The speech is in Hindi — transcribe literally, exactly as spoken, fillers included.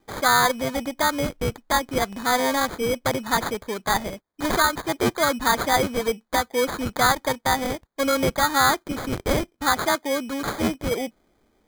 चार विविधता में एकता की अवधारणा से परिभाषित होता है, जो सांस्कृतिक और भाषाई विविधता को स्वीकार करता है। उन्होंने कहा, किसी एक भाषा को दूसरे के